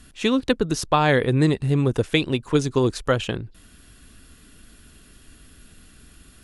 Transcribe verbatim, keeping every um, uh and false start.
She looked up at the spire and then at him with a faintly quizzical expression.